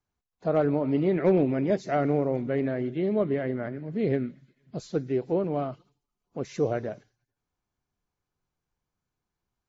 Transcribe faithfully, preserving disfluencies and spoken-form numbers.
ترى المؤمنين عموما يسعى نورهم بين أيديهم وبأيمانهم وفيهم الصديقون والشهداء.